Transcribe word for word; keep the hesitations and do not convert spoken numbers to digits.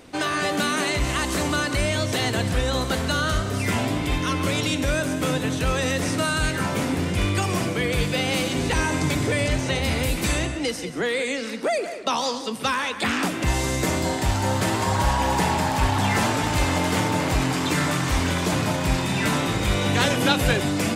Mine, mine, I chew my nails and I drill my thumbs. I'm really nervous, but I'm sure it's fun. Come on, baby, you drive me crazy. Goodness gracious, great balls of fire. Go! Geile Klasse.